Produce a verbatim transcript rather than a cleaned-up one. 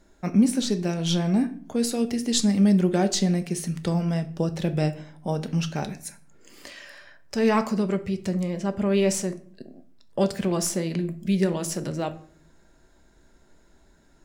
Misliš li da žene koje su autistične imaju drugačije neke simptome, potrebe od muškaraca? To je jako dobro pitanje. Zapravo je se, otkrilo se ili vidjelo se da za